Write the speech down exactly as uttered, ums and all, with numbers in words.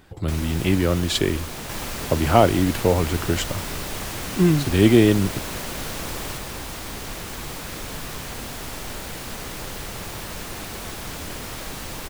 Men vi er en evig åndelig sjæl, og vi har et evigt forhold til Krishna. Mm. Så det er ikke en...